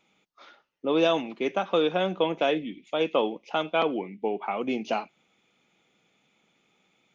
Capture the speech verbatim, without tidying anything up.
老友唔記得去香港仔漁輝道參加緩步跑練習